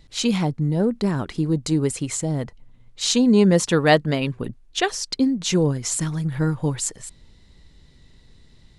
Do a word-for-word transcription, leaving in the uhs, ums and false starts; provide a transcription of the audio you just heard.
She had no doubt he would do as he said. She knew Mister Redmane would just enjoy selling her horses.